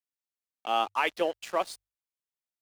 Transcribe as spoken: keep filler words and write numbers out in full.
Uh, I don't trust